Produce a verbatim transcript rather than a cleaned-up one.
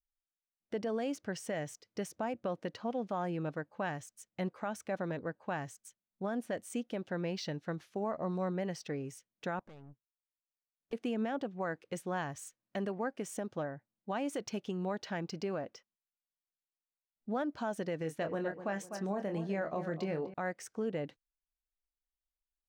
The delays persist despite both the total volume of requests and cross-government requests, ones that seek information from four or more ministries, dropping. If the amount of work is less, and the work is simpler, why is it taking more time to do it? One positive is that when requests more than a year overdue are excluded